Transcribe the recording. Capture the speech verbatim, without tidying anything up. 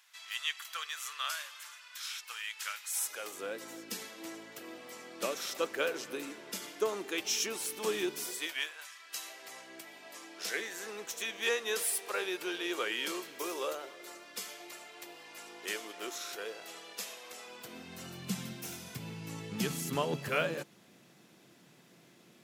И никто не знает, что и как сказать. То, что каждый тонко чувствует в себе. Жизнь к тебе несправедливою была, и в душе не смолкая